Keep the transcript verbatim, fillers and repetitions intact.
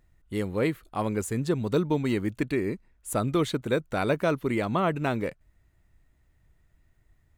என் wife அவங்க செஞ்ச முதல் பொம்மைய வித்துட்டு சந்தோஷத்துல தல கால் புரியாம ஆடுனாங்க.